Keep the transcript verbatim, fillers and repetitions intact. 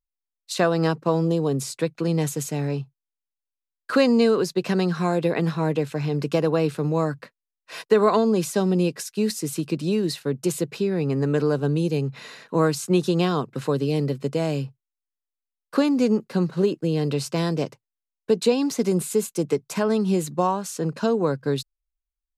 showing up only when strictly necessary. Quinn knew it was becoming harder and harder for him to get away from work. There were only so many excuses he could use for disappearing in the middle of a meeting or sneaking out before the end of the day. Quinn didn't completely understand it, but James had insisted that telling his boss and co-workers